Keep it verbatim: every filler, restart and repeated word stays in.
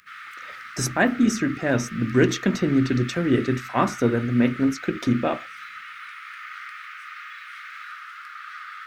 Despite these repairs, the bridge continued to deteriorate faster than the maintenance could keep up.